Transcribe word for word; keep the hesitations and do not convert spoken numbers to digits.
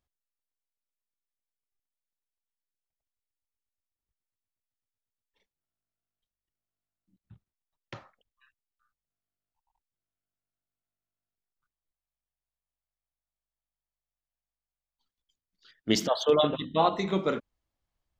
Mi sta solo antipatico perché